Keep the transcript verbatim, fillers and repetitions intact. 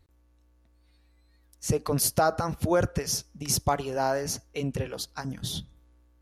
Se constatan fuertes disparidades entre los años.